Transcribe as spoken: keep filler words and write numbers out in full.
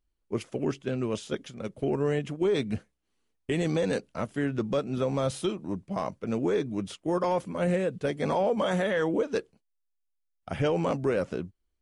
was forced into a six and a quarter inch wig. Any minute, I feared the buttons on my suit would pop and the wig would squirt off my head, taking all my hair with it. I held my breath as